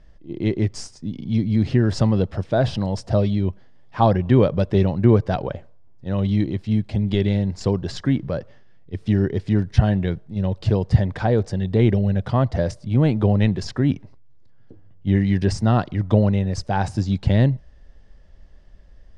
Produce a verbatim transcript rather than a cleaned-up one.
it's you you hear some of the professionals tell you how to do it, but they don't do it that way. You know, you if you can get in so discreet, but if you're if you're trying to, you know, kill ten coyotes in a day to win a contest, you ain't going in discreet. You're you're just not. You're going in as fast as you can.